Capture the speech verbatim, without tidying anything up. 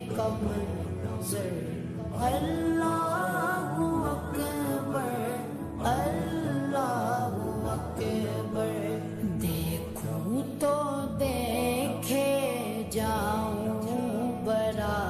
अल्लाहु अकबर अल्लाहु अकबर। देखूं तो देखे जाऊं बरा